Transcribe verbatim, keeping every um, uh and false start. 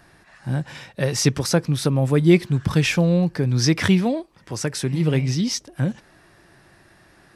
Hein, c'est pour ça que nous sommes envoyés, que nous prêchons, que nous écrivons. C'est pour ça que ce livre existe. Hein.